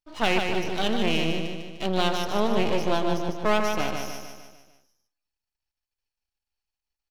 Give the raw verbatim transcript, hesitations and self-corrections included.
Pipe is unnamed and lasts only as long as the process.